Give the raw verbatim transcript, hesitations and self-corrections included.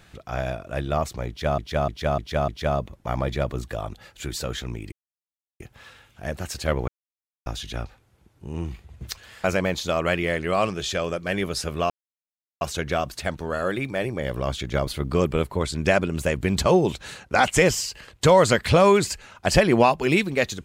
I, I lost my job, job, job, job, job, and my job was gone through social media. Uh, that's a terrible way to lose your job. Mm. As I mentioned already earlier on in the show, that many of us have lost lost their jobs temporarily. Many may have lost your jobs for good, but of course in Debenhams they've been told that's it, doors are closed. I tell you what, we'll even get you to